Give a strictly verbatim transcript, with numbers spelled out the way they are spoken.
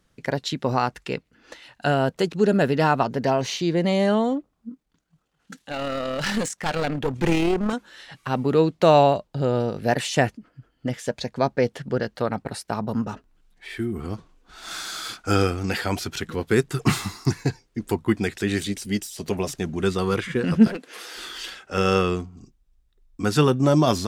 kratší pohádky. Teď budeme vydávat další vinyl s Karlem Dobrým a budou to verše. Nech se překvapit, bude to naprostá bomba. Šuha. Nechám se překvapit, pokud nechceš říct víc, co to vlastně bude za verše a tak. Mezi lednem a